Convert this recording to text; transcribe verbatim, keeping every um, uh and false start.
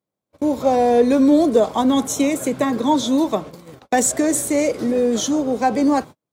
Pour euh, le monde en entier, c'est un grand jour parce que c'est le jour où Rabbeinu